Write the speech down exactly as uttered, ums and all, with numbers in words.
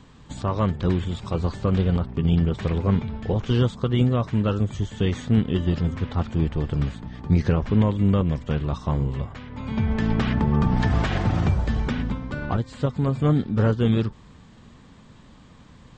Саған тәуелсіз Қазақстан деген атпен ұйымдастырылған отыз жасқа дейінгі ақындардың сөз сайысын өздеріңізге тартып өтіп отырмыз. Микрофон алдында Нұртай Лаханұлы. Айтыс сахнасынан біраздан бері